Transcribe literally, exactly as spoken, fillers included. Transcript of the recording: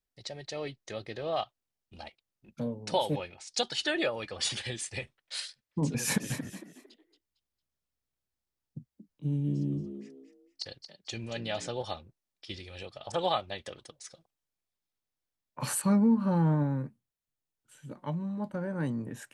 めちゃめちゃ多いってわけではないあとはあ、そう、思います。ちょっと人よりは多いかもしれないですね。そうでその、すね。えー、じゃあ、じゃあ順番に朝ごはん聞いていきましょうか。朝ごはん何食べたんですか？朝ごはん、そうだあんま食べないんです